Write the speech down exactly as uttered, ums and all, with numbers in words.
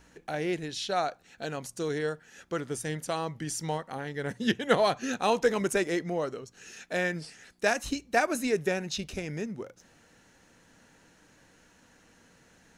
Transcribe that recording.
I hit his shot and I'm still here, but at the same time, be smart. I ain't gonna, you know, I, I don't think I'm gonna take eight more of those. And that he, that was the advantage he came in with.